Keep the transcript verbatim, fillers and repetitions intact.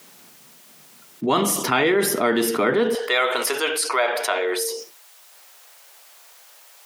Once tires are discarded, they are considered scrap tires.